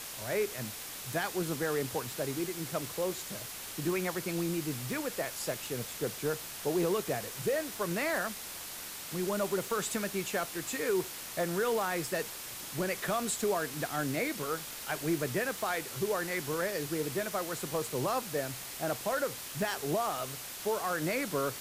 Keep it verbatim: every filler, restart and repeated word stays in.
all right? And that was a very important study. We didn't come close to, to doing everything we needed to do with that section of Scripture, but we looked at it. Then from there, we went over to First Timothy chapter two and realized that when it comes to our, our neighbor, we've identified who our neighbor is. We have identified we're supposed to love them. And a part of that love for our neighbor